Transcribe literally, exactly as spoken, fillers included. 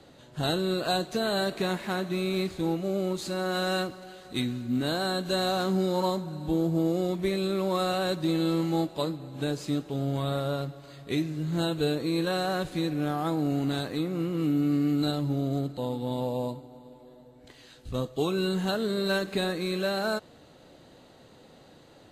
هل أتاك حديث موسى إذ ناداه ربه بالواد المقدس طوى اذهب إلى فرعون إنه طغى فقل هل لك إلى